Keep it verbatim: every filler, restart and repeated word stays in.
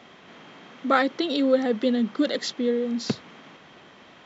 but I think it would have been a good experience